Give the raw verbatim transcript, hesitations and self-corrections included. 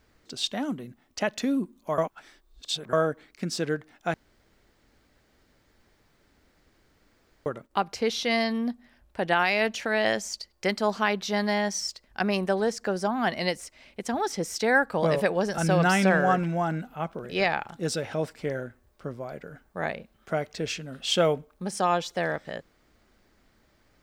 It's astounding. Tattoo are, are considered a optician, podiatrist, dental hygienist. I mean, the list goes on, and it's it's almost hysterical well, if it wasn't so absurd. A nine one one operator yeah. is a healthcare provider, right? Practitioner. So massage therapist.